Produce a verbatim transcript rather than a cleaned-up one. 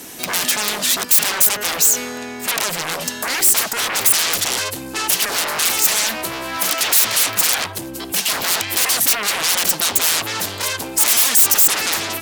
Patrol ships and zippers from the world are simply exciting. You can learn things there, you can share things there, you can learn information about them. So this is just